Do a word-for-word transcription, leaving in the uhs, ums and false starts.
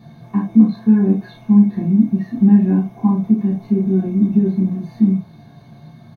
Atmospheric sponting is measured quantitatively using a simple